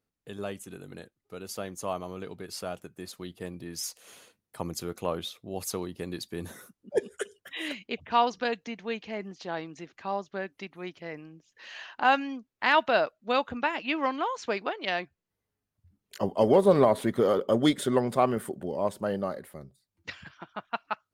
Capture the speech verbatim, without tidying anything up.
elated at the minute, but at the same time, I'm a little bit sad that this weekend is coming to a close. What a weekend it's been. If Carlsberg did weekends, James, if Carlsberg did weekends. Um, Albert, welcome back. You were on last week, weren't you? I, I was on last week. A, a week's a long time in football. Ask my United fans.